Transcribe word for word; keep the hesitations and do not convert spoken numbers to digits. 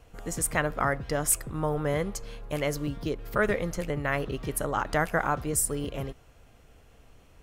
This is kind of our dusk moment, and as we get further into the night, it gets a lot darker, obviously, and it